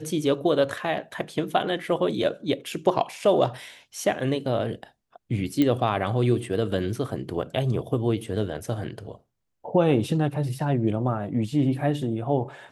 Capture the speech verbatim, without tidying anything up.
季节过得太太频繁了之后也也是不好受啊。下那个雨季的话，然后又觉得蚊子很多，哎，你会不会觉得蚊子很多？会，现在开始下雨了嘛？雨季一开始以后，